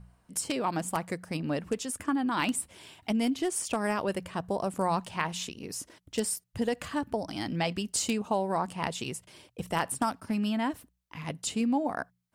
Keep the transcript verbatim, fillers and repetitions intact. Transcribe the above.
too, almost like a cream would, which is kind of nice. And then just start out with a couple of raw cashews. Just put a couple in, maybe two whole raw cashews. If that's not creamy enough, add two more.